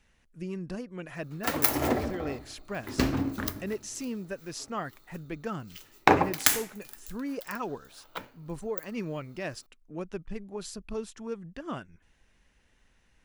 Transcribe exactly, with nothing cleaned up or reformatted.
The indictment had never been clearly expressed, and it seemed that the snark had begun and had spoken three hours before anyone guessed what the pig was supposed to have done.